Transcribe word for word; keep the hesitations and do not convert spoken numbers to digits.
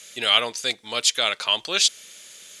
you know, I don't think much got accomplished.